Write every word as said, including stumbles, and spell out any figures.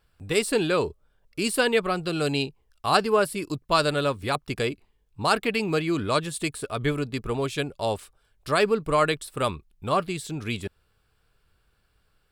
దేశంలో ఈశాన్య ప్రాంతంలోని ఆదివాసీ ఉత్పాదనల వ్యాప్తికై మార్కెటింగ్ మరియు లాజిస్టిక్స్ అభివృద్ధి promotion of tribal products from north eastern region